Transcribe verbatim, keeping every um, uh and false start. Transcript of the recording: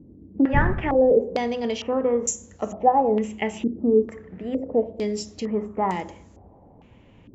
Young Keller is standing on the shoulders of giants as he posed these questions to his dad.